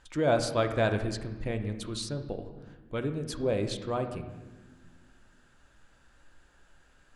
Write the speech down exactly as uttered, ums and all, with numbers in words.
Dress, like that of his companions, was simple, but in its way striking.